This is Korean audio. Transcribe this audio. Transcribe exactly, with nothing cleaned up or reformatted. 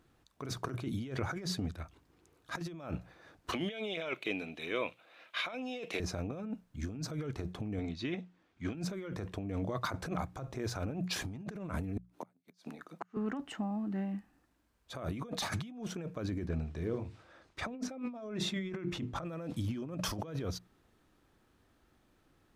그래서 그렇게 이해를 하겠습니다. 하지만 분명히 해야 할 게 있는데요. 항의의 대상은 윤석열 대통령이지 윤석열 대통령과 같은 아파트에 사는 주민들은 아닐 거 아니겠습니까? 그렇죠. 네. 자, 이건 자기 모순에 빠지게 되는데요. 평산마을 시위를 비판하는 이유는 두 가지였습니다.